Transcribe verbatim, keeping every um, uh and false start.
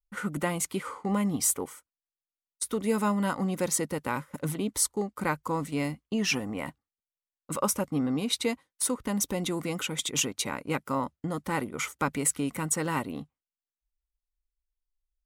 gdańskich humanistów. Studiował na uniwersytetach w Lipsku, Krakowie i Rzymie. W ostatnim mieście Suchten spędził większość życia jako notariusz w papieskiej kancelarii.